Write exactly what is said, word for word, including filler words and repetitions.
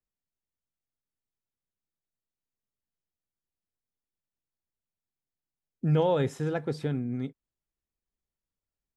No, esa es la cuestión.